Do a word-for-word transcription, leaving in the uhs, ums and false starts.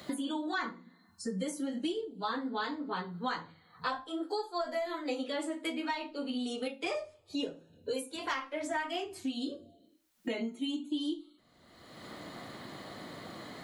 zero one. So this will be one one one one. अब इनको further हम नहीं कर सकते डिवाइड, तो we leave it till here. तो इसके फैक्टर्स आ गए थ्री, देन थ्री थ्री,